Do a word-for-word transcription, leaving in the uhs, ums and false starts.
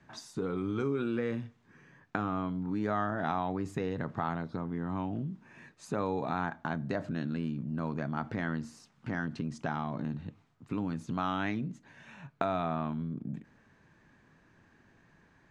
Absolutely. Um, we are, I always say it, a product of your home. So I, I definitely know that my parents' parenting style influenced mine. Um,